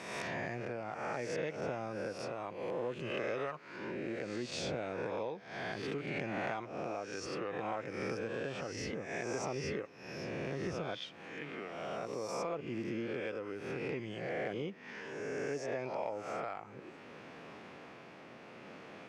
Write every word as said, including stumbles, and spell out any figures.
and uh, I expect uh, that uh, working together we can reach uh, the goal, and Turkey can become the largest European market, because the potential is here, and the sun is here. Thank you so much. Uh, so Solar P V T V together with Hemi, President of uh,